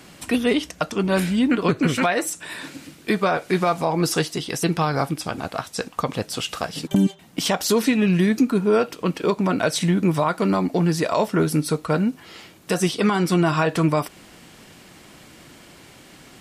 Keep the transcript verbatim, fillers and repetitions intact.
aufgeregt, Adrenalin, Rückenschweiß, über, über warum es richtig ist, den Paragraphen zweihundertachtzehn komplett zu streichen. Ich habe so viele Lügen gehört und irgendwann als Lügen wahrgenommen, ohne sie auflösen zu können, dass ich immer in so einer Haltung war.